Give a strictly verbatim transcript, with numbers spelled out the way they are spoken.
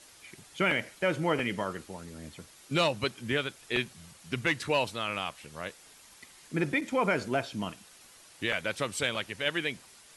So anyway, that was more than you bargained for in your answer. No, but the other, it, the Big twelve's not an option, right? I mean, the Big twelve has less money. Yeah, that's what I'm saying. Like, if everything